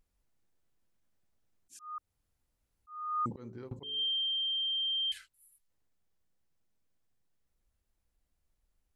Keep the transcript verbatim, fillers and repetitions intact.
cincuenta y dos.